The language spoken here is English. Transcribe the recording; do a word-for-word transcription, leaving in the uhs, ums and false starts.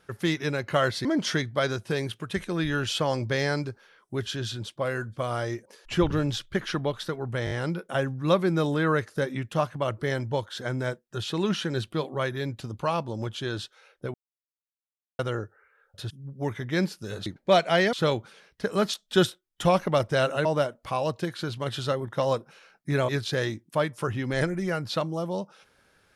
feet in a car seat. I'm intrigued by the things, particularly your song Banned, which is inspired by children's picture books that were banned. I love in the lyric that you talk about banned books and that the solution is built right into the problem, which is that we together to work against this. But I am, so t- let's just talk about that. I call that politics as much as I would call it, you know, it's a fight for humanity on some level.